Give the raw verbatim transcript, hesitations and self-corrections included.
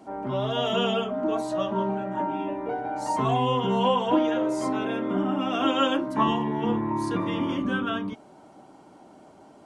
غم گسار منی سایه سر من تا سپید من